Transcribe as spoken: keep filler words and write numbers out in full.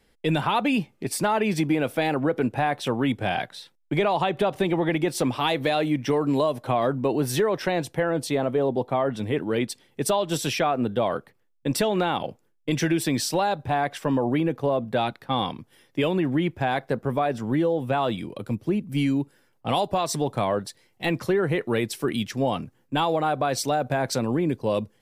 In the hobby, it's not easy being a fan of ripping packs or repacks. We get all hyped up thinking we're going to get some high-value Jordan Love card, but with zero transparency on available cards and hit rates, it's all just a shot in the dark. Until now, introducing Slab Packs from arena club dot com, the only repack that provides real value, a complete view on all possible cards, and clear hit rates for each one. Now when I buy Slab Packs on Arena Club,